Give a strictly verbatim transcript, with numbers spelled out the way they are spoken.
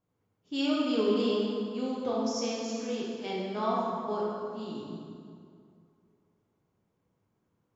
Hillview Link, Eu Tong Sen Street and North Boat Quay.